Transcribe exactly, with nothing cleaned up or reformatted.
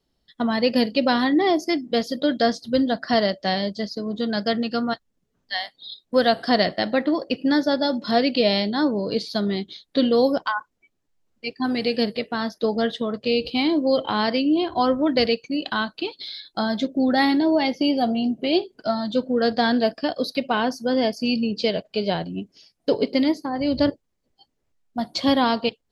हमारे घर के बाहर ना ऐसे वैसे तो डस्टबिन रखा रहता है, जैसे वो जो नगर निगम वाला होता है वो रखा रहता है, बट वो इतना ज्यादा भर गया है ना वो इस समय। तो लोग आ, देखा मेरे घर के पास दो घर छोड़ के एक है, वो आ रही है और वो डायरेक्टली आके अ, जो कूड़ा है ना वो ऐसे ही जमीन पे अ, जो कूड़ादान रखा है उसके पास बस ऐसे ही नीचे रख के जा रही है। तो इतने सारे उधर मच्छर आ गए।